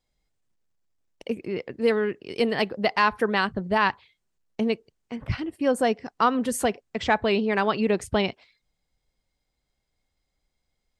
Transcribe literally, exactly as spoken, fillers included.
they were in like the aftermath of that. And it, it kind of feels like I'm just like extrapolating here, and I want you to explain it.